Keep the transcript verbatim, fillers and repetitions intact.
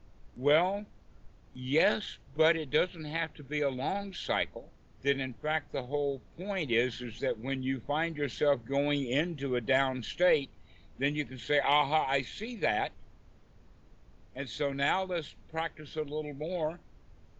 Well, yes, but it doesn't have to be a long cycle. That in fact the whole point is is that when you find yourself going into a down state, then you can say, aha, I see that. And so now let's practice a little more